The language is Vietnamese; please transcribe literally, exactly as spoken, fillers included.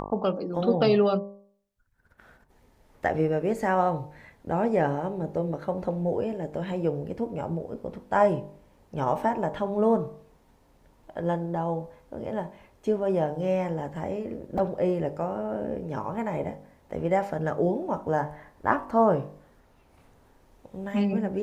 không cần phải dùng thuốc tây Ồ, luôn. tại vì bà biết sao không? Đó giờ mà tôi mà không thông mũi là tôi hay dùng cái thuốc nhỏ mũi của thuốc Tây. Nhỏ phát là thông luôn. Lần đầu, có nghĩa là chưa bao giờ nghe là thấy đông y là có nhỏ cái này đó. Tại vì đa phần là uống hoặc là đắp thôi. Hôm nay mới là Ừ. biết.